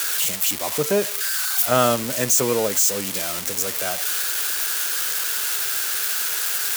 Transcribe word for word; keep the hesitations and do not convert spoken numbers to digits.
can't keep up with it. Um, and so it'll like slow you down and things like that.